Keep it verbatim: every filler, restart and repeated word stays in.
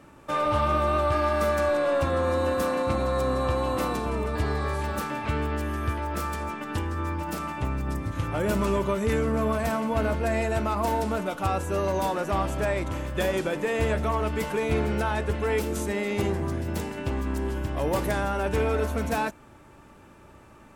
I am a local hero, I am what I play, and my home is my castle, always on stage. Day by day I'm gonna be clean, night to break the scene. Oh, what can I do that's fantastic?